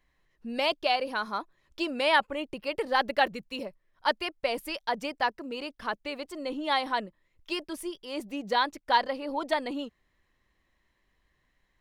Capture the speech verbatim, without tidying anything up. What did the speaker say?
ਮੈਂ ਕਹਿ ਰਿਹਾ ਹਾਂ ਕੀ ਮੈਂ ਆਪਣੀ ਟਿਕਟ ਰੱਦ ਕਰ ਦਿੱਤੀ ਹੈ ਅਤੇ ਪੈਸੇ ਅਜੇ ਤੱਕ ਮੇਰੇ ਖਾਤੇ ਵਿੱਚ ਨਹੀਂ ਆਏ ਹਨ। ਕੀ ਤੁਸੀਂ ਇਸ ਦੀ ਜਾਂਚ ਕਰ ਰਹੇ ਹੋ ਜਾਂ ਨਹੀਂ?